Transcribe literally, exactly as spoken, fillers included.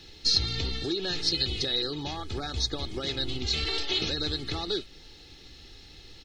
Wee Maxine and Dale, Mark, Rap, Scott, Raymond, they live in Carluke.